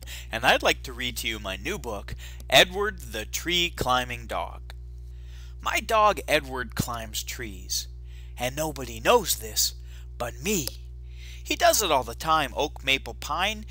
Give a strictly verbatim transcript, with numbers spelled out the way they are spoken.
and I'd like to read to you my new book, Edward the Tree Climbing Dog. My dog Edward climbs trees, and nobody knows this but me. He does it all the time, oak, maple, pine,